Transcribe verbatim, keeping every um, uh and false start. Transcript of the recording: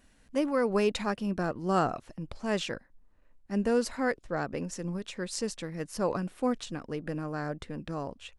They were away talking about love and pleasure, and those heart-throbbings in which her sister had so unfortunately been allowed to indulge.